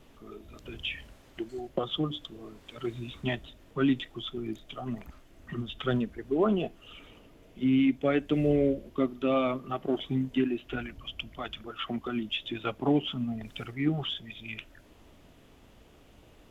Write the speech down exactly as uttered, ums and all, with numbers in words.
задача любого посольства – это разъяснять политику своей страны на стране пребывания. И поэтому, когда на прошлой неделе стали поступать в большом количестве запросы на интервью в связи